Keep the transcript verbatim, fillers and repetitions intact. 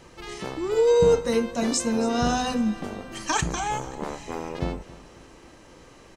Woo! ten times na naman!